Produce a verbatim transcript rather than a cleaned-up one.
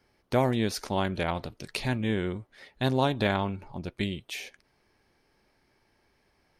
Darius climbed out of the canoe and lied down on the beach.